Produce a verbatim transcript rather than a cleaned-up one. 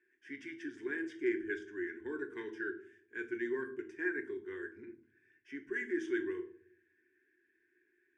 She teaches landscape history and horticulture at the New York Botanical Garden. She previously wrote